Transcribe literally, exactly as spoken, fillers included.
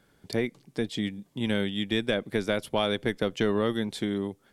take that you, you know, you did that because that's why they picked up Joe Rogan to